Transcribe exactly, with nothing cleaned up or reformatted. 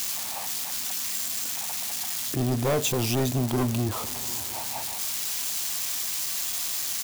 Передача «Жизнь других».